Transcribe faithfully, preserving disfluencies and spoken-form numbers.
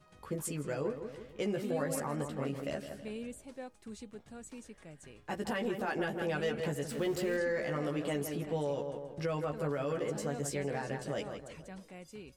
Quincy Road in the forest on the twenty-fifth. 매일 새벽 두 시부터 세 시까지. At the time, he thought nothing of it because it's winter, and on the weekends, people drove up the road into like the Sierra Nevada to like